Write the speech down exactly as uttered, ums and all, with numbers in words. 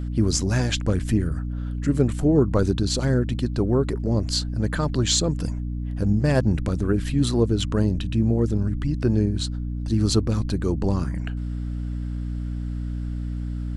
He was lashed by fear, driven forward by the desire to get to work at once and accomplish something, and maddened by the refusal of his brain to do more than repeat the news that he was about to go blind.